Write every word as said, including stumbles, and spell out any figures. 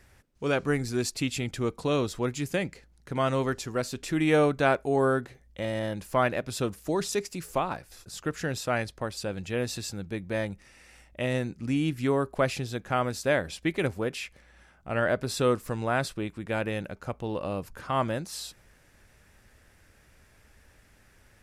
Well, that brings this teaching to a close. What did you think? Come on over to restitutio dot org and find episode four sixty-five, Scripture and Science, Part seven, Genesis and the Big Bang, and leave your questions and comments there. Speaking of which, on our episode from last week, we got in a couple of comments.